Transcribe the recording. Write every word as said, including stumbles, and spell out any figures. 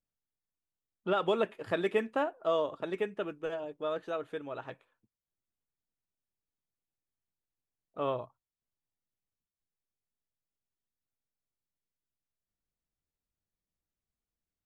لا بقول لك خليك انت، اه خليك انت بدماغك، مالكش دعوه بالفيلم ولا حاجه. اه.